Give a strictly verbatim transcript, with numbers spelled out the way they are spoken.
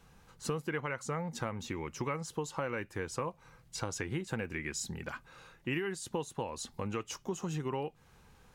선수들의 활약상 잠시 후 주간 스포츠 하이라이트에서 자세히 전해드리겠습니다. 일요일 스포츠 스포츠 먼저 축구 소식으로